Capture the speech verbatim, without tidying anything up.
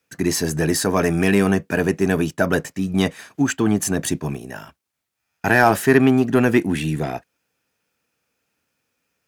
kdy se zde lisovaly miliony pervitinových tablet týdně, už to nic nepřipomíná. Areál firmy nikdo nevyužívá.